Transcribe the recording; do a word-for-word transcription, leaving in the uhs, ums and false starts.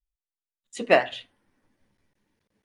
Süper.